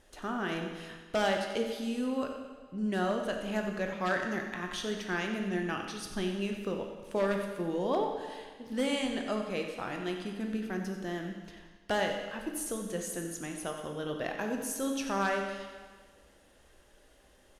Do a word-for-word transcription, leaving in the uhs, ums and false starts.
time. But if you know that they have a good heart and they're actually trying and they're not just playing you for, for a fool, then okay, fine. Like, you can be friends with them. But I would still distance myself a little bit. I would still try